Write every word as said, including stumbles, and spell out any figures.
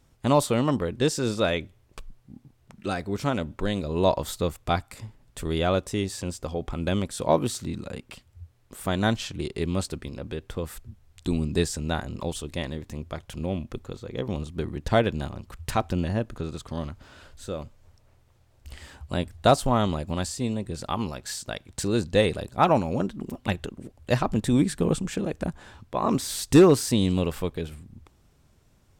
And also remember, this is like, like we're trying to bring a lot of stuff back to reality since the whole pandemic. So obviously, like, financially, it must have been a bit tough doing this and that, and also getting everything back to normal, because like everyone's a bit retarded now and tapped in the head because of this corona. So like that's why I'm like, when I see niggas, I'm like, like to this day, like I don't know when, did, like it happened two weeks ago or some shit like that, but I'm still seeing motherfuckers